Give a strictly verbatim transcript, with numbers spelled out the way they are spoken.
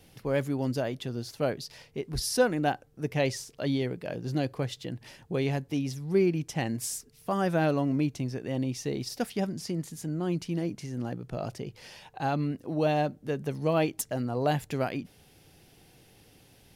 where everyone's at each other's throats. It was certainly that the case a year ago, there's no question, where you had these really tense five-hour-long meetings at the N E C, stuff you haven't seen since the nineteen eighties in the Labour Party, um, where the, the right and the left are at each